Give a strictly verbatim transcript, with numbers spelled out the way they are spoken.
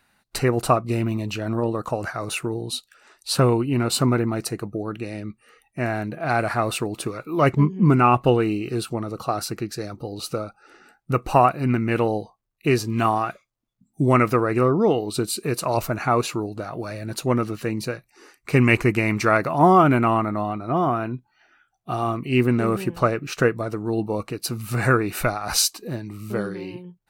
tabletop gaming in general are called house rules. So, you know, somebody might take a board game and add a house rule to it. Like mm-hmm. Monopoly is one of the classic examples. The the pot in the middle is not one of the regular rules. It's it's often house ruled that way. And it's one of the things that can make the game drag on and on and on and on. Um, even though mm-hmm. if you play it straight by the rule book, it's very fast and very, mm-hmm.